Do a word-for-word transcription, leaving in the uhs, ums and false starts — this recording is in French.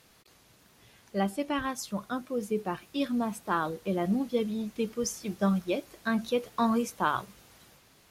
La séparation imposée par Irma Stahl et la non-viabilité possible d'Henriette inquiètent Henri Stahl.